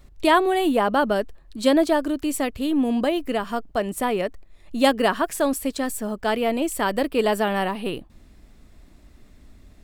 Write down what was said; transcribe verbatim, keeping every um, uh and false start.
त्यामुळे याबाबत जनजागृतीसाठी मुंबई ग्राहक पंचायत या ग्राहक संस्थेच्या सहकार्याने सादर केला जाणार आहे.